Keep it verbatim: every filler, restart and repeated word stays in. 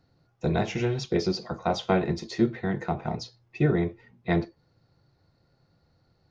The nitrogenous bases are classified into two parent compounds, purine and